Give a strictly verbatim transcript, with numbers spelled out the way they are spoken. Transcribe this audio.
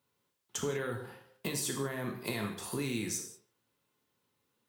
Twitter, Instagram, and please